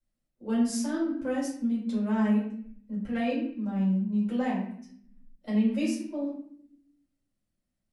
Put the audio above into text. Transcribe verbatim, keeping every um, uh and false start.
when some pressed me to write and blamed my neglect, an invisible